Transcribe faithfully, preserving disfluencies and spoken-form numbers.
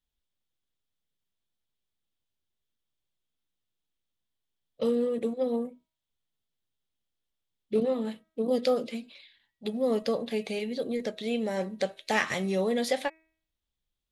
Ừ, đúng rồi. Đúng rồi, đúng rồi, tôi cũng thấy đúng rồi, tôi cũng thấy thế. Ví dụ như tập gym mà tập tạ nhiều ấy nó sẽ phát